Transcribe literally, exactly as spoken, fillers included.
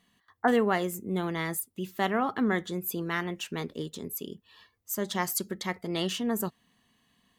otherwise known as the Federal Emergency Management Agency, such as to protect the nation as a whole.